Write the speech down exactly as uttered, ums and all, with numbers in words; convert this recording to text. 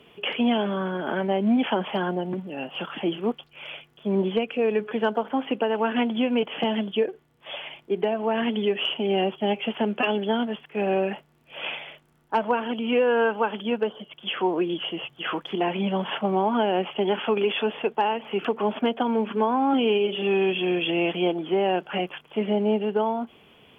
écrit un, un ami, enfin c'est un ami euh, sur Facebook, qui me disait que le plus important, c'est pas d'avoir un lieu, mais de faire lieu. Et d'avoir lieu. Et euh, c'est vrai que ça, ça me parle bien parce que avoir lieu, avoir lieu, bah, c'est ce qu'il faut. Oui, c'est ce qu'il faut qu'il arrive en ce moment. Euh, c'est-à-dire, faut que les choses se passent. Il faut qu'on se mette en mouvement. Et je, je, j'ai réalisé après toutes ces années dedans